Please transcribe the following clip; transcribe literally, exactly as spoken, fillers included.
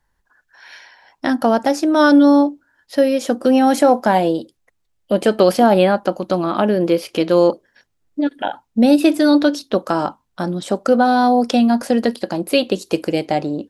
なんか私もあの、そういう職業紹介をちょっとお世話になったことがあるんですけど、なんか面接の時とか、あの、職場を見学する時とかについてきてくれたり